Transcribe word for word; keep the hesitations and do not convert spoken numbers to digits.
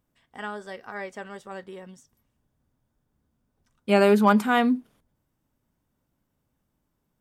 And I was like, all right, time to respond to D Ms. Yeah, there was one time